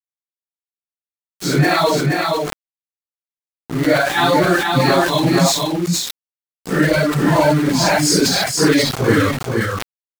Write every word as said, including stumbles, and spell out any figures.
So now, so now, we got Albert, Albert owns, owns. We're going to Texas, pretty clear, clear.